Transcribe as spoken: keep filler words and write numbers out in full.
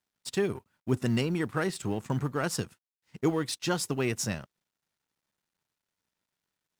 too, with the Name Your Price tool from Progressive. It works just the way it sounds.